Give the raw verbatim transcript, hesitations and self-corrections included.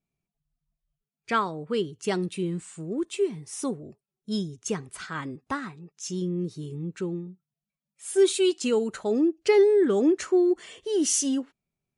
赵魏将军伏卷宿，亦将惨淡经营中。思须九重真龙出，一夕